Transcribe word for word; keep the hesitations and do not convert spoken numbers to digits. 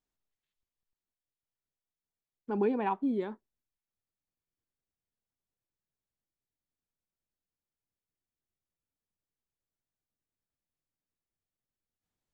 Mà bữa giờ mày đọc cái gì vậy?